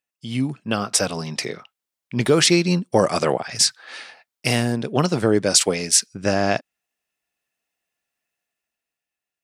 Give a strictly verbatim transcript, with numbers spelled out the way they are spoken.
you not settling to, negotiating or otherwise. And one of the very best ways that